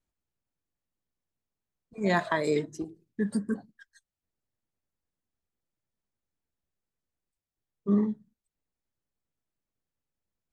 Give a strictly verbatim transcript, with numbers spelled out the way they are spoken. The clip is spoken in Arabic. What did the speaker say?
يا حياتي. مم.